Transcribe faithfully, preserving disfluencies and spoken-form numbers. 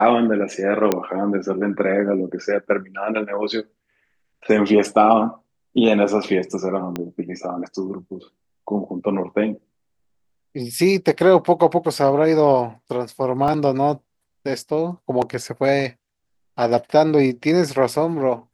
le hacía de bajaban de hacerle entrega, lo que sea, terminaban el negocio, se enfiestaban y en esas fiestas era donde utilizaban estos grupos conjunto norteño. Y sí, te creo, poco a poco se habrá ido transformando, ¿no? Esto como que se fue adaptando y tienes razón, bro.